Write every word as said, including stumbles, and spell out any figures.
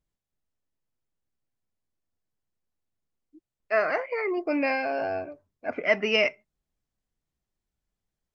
اه يعني كنا في ابرياء.